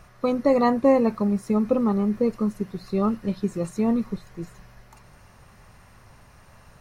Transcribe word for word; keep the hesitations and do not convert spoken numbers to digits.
Fue integrante de la Comisión Permanente de Constitución, Legislación y Justicia.